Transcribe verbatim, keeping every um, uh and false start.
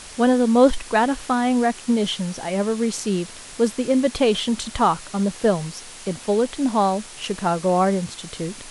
One of the most gratifying recognitions I ever received was the invitation to talk on the films in Fullerton Hall, Chicago Art Institute.